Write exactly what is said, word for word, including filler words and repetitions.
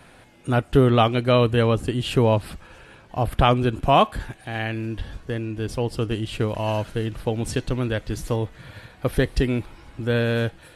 not too long ago, there was the issue of of Townsend Park, and then there's also the issue of the informal settlement that is still affecting the